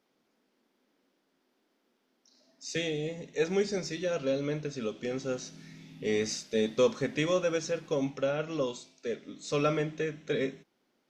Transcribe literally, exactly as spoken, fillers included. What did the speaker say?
Sí, es muy sencilla realmente si lo piensas. Este, tu objetivo debe ser comprar los te- solamente tres.